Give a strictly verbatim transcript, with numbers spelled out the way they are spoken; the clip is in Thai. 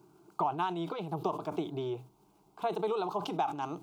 ก่อนหน้านี้ก็ยังทำตัวปกติดีใครจะไปรู้แล้วว่าเขาคิดแบบนั้น